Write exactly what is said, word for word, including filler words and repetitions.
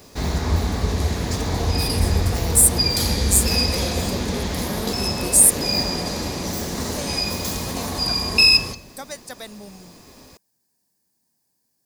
ก็เป็นจะเป็นมุม